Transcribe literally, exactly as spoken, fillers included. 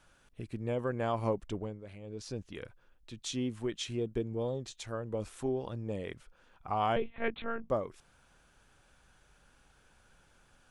He could never now hope to win the hand of Cynthia, to achieve which he had been willing to turn both fool and knave. I had turned both.